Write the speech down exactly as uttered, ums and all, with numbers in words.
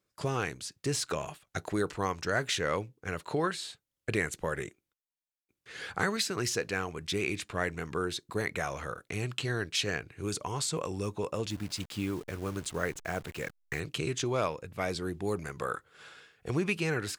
climbs, disc golf, a queer prom drag show, and of course, a dance party. I recently sat down with J H Pride members Grant Gallagher and Karen Chen, who is also a local L G B T Q and women's rights advocate and K H O L advisory board member, and we began our discussion